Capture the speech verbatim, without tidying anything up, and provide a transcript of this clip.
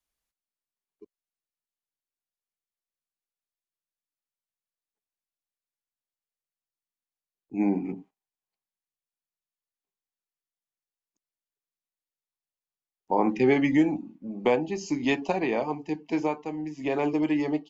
Hı hı. Antep'e bir gün bence siz yeter ya. Antep'te zaten biz genelde böyle yemek